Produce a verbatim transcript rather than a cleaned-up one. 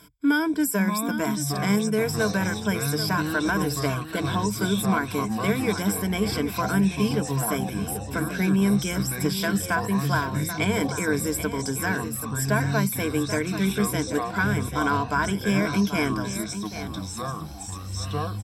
Mom deserves Mom the best, deserves and the there's best. no better place to shop for Mother's Day than Whole Foods Market. They're your destination for unbeatable savings, from premium gifts to show-stopping flowers and irresistible desserts. Start by saving thirty-three percent with Prime on all body care and candles.